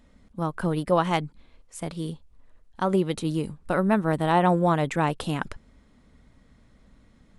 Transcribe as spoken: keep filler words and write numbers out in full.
"Well, Cody, go ahead," said he. "I'll leave it to you, but remember that I don't want a dry camp."